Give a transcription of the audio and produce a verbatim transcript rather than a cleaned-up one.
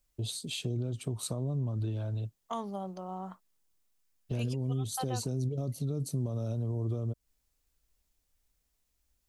şeyler çok sağlanmadı yani. Allah Allah. Yani Peki onu bununla alakalı isterseniz bir hatırlatın bana. Yani orada